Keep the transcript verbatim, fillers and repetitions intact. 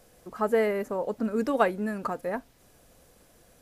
과제에서 어떤 의도가 있는 과제야?